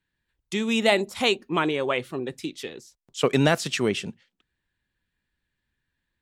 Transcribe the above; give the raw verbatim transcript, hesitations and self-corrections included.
Do we then take money away from the teachers? So in that situation,